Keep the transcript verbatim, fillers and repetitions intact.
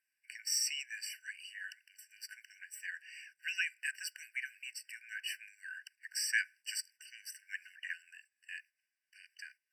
You can see this right here in both of those components there. Really, at this point, we don't need to do much more except just close the window down that, that popped up